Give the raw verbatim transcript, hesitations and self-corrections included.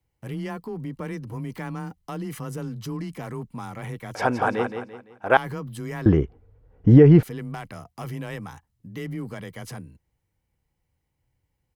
रियाको विपरीत भूमिकामा अली फजल जोडीका रूपमा रहेका छन् भने राघव जुयालले यही फिल्मबाट अभिनयमा डेब्यू गरेका छन्।